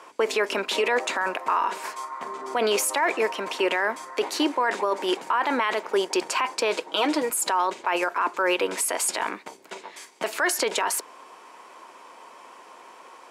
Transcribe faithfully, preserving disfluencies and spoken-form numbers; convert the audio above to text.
with your computer turned off. When you start your computer, the keyboard will be automatically detected and installed by your operating system. The first adjustment